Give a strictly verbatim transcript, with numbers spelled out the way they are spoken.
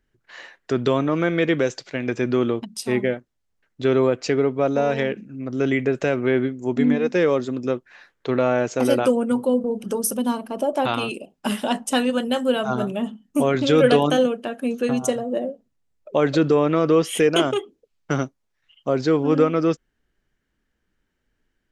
तो दोनों में मेरी बेस्ट फ्रेंड थे दो लोग, अच्छा। ठीक है। जो लोग अच्छे ग्रुप ओ। वाला हेड मतलब लीडर था, वे भी वो भी मेरे हम्म। थे, और जो मतलब थोड़ा ऐसा अच्छा, दोनों लड़ाकू। को वो दोस्त बना रखा था ताकि हाँ अच्छा भी बनना बुरा भी हाँ। बनना और जो लुढ़कता दोन लोटा कहीं पे भी हाँ, चला जाए। और जो दोनों दोस्त थे ना और जो वो दोनों दोस्त